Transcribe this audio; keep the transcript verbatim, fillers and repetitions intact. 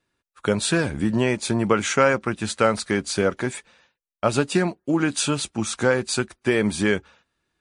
В конце виднеется небольшая протестантская церковь, а затем улица спускается к Темзе,